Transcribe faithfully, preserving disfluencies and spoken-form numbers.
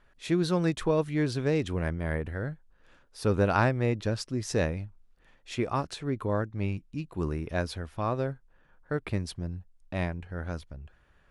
She was only twelve years of age when I married her, so that I may justly say, she ought to regard me equally as her father, her kinsman, and her husband.